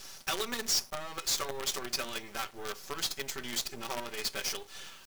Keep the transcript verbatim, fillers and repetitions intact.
elements of Star Wars storytelling that were first introduced in the holiday special